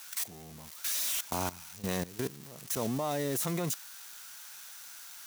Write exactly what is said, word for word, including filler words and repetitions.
막 아, 예, 그 엄마의 성경